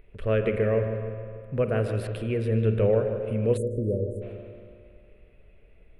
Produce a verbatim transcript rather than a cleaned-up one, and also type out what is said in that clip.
replied the girl, but as his key is in the door, he must be out.